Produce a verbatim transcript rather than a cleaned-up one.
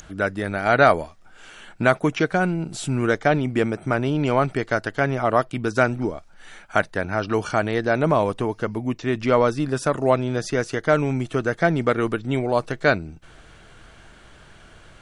دادێنە ئاراوە. ناکۆچیەکان سنوورەکانی بێمەتمانەی نێوان پێکاتەکانی عێراقی بەزاندووە. هەرتەنهاش لەو خانەیەدا نەماوەتەوە کە بگوترێت جیاوازی لەسەر ڕوانینە سیاسیەکان و میتۆدەکانی بەڕێوەبردنی وڵاتەکان.